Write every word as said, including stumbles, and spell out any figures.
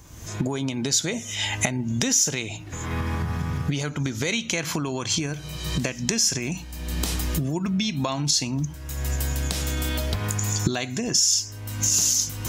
going in this way, and this ray, we have to be very careful over here that this ray would be bouncing like this.